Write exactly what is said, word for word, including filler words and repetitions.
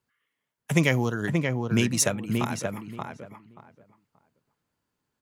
I think I ordered. I think I ordered maybe seventy-five. Maybe seventy-five.